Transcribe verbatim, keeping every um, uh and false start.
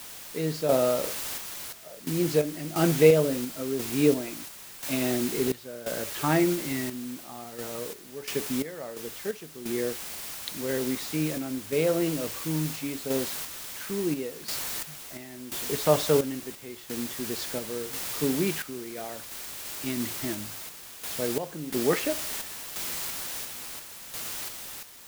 is uh, means an, an unveiling, a revealing, and it is a, a time in our uh, worship year, our liturgical year, where we see an unveiling of who Jesus truly is. And it's also an invitation to discover who we truly are in him. So I welcome you to worship.